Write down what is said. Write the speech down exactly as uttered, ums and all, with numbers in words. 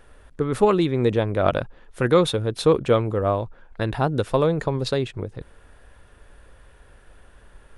But before leaving the Jangada, Fregoso had sought Joam Garral and had the following conversation with him.